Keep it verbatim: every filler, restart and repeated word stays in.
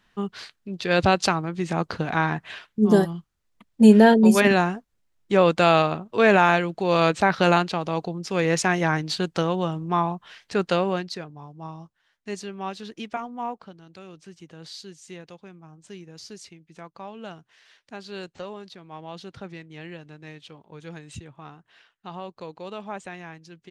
嗯，你觉得它长得比较可爱？对，嗯，你呢？我你想，未来有的，未来如果在荷兰找到工作，也想养一只德文猫，就德文卷毛猫。那只猫就是一般猫可能都有自己的世界，都会忙自己的事情，比较高冷。但是德文卷毛猫是特别粘人的那种，我就很喜欢。然后狗狗的话，想养一只